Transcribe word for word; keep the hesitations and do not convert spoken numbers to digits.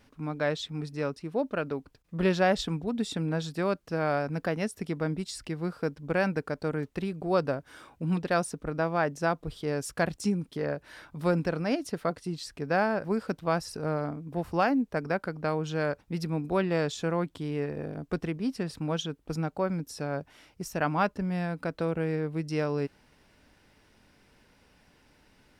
помогаешь ему сделать его продукт. В ближайшем будущем нас ждет э, наконец-таки бомбический выход бренда, который три года умудрялся продавать запахи с картинки в интернете фактически, да, выход вас э, в офлайн тогда, когда уже, видимо, более широкий потребитель сможет познакомиться и с ароматами, которые вы делаете.